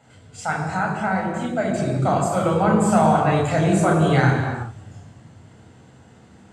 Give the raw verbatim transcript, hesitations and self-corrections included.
สันท้าไทยที่ไปถึงเกาะโซโลมอนซอในแคลิฟอร์เนีย